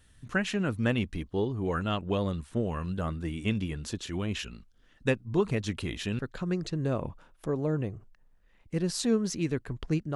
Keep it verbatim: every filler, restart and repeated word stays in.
Impression of many people who are not well informed on the Indian situation, that book education for coming to know, for learning. It assumes either complete